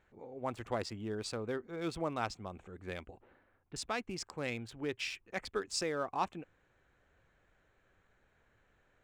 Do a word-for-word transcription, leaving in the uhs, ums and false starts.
once or twice a year, so there, there was one last month, for example. Despite these claims, which experts say are often